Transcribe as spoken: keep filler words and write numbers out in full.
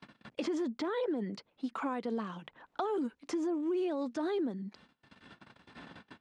"It is a diamond!" he cried aloud. "Oh, it is a real diamond!"